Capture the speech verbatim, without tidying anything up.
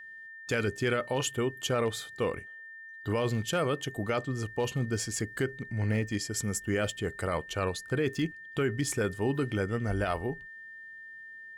Тя датира още от Чарлз втори. Това означава, че когато започнат да се секат монети с настоящия крал Чарлз трети, той би следвало да гледа наляво